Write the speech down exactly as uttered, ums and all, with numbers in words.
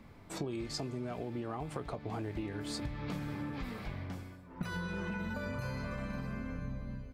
hopefully something that will be around for a couple hundred years.